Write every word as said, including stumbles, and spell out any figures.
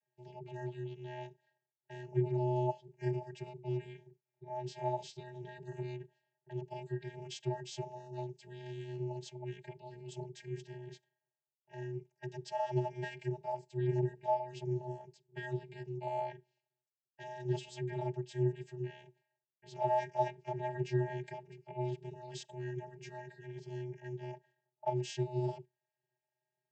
a little dirtier than that. And we would all head over to a buddy one's house there in the neighborhood, and the poker game would start somewhere around three a m once a week. I believe it was on Tuesdays. And at the time, I'm making about three hundred dollars a month, barely getting by. And this was a good opportunity for me, because I, I, I've never drank. I've, I've always been really square, never drank or anything. And uh, I would show up